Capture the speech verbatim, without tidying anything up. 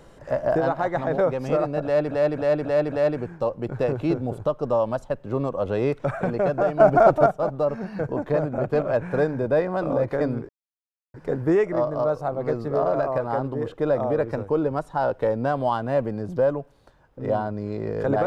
كده حاجه حلوه. جماهير النادي الاهلي الاهلي الاهلي الاهلي الاهلي بالتاكيد مفتقده مسحه جونيور اجاييه اللي كانت دايما بتتصدر وكانت بتبقى الترند دايما، لكن كان بيجري من المسحه ما كانش اه لا كان عنده مشكله كبيره. كان كل مسحه كانها معاناه بالنسبه له يعني.